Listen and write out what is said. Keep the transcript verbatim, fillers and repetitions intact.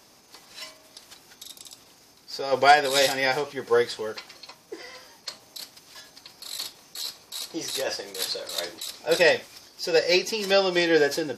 So, by the way, honey, I hope your brakes work. He's guessing they're set right. Okay, so the eighteen millimeter that's in the